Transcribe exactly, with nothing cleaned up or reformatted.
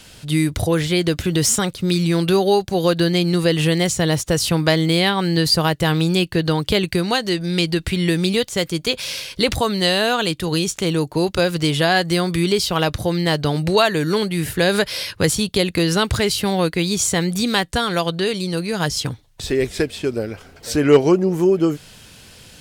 Du projet de plus de cinq millions d'euros pour redonner une nouvelle jeunesse à la station balnéaire ne sera terminé que dans quelques mois, mais depuis le milieu de cet été, les promeneurs, les touristes, les locaux peuvent déjà déambuler sur la promenade en bois le long du fleuve. Voici quelques impressions recueillies samedi matin lors de l'inauguration. C'est exceptionnel. C'est le renouveau de